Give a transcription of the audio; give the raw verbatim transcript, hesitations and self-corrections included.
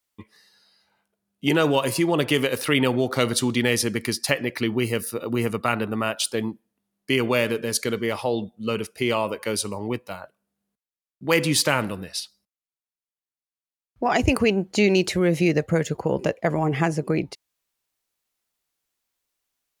you know what, if you want to give it a three nil walkover to Udinese because technically we have we have abandoned the match, then be aware that there's going to be a whole load of P R that goes along with that. Where do you stand on this? Well, I think we do need to review the protocol that everyone has agreed to.